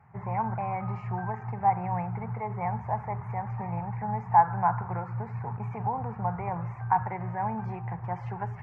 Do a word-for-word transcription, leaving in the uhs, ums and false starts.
dezembro é de chuvas que variam entre trezentos a setecentos milímetros no estado do Mato Grosso do Sul. E segundo os modelos, a previsão indica que as chuvas